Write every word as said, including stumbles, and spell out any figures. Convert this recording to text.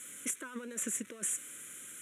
estava nessa situação.